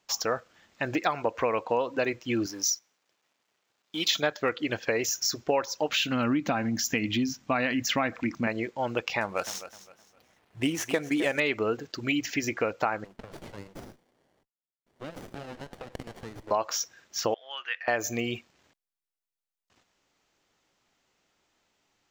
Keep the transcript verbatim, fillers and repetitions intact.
cluster and the A M B A protocol that it uses. Each network interface supports optional retiming stages via its right-click menu on the canvas. These can be enabled to meet physical timing blocks, so all the A S N I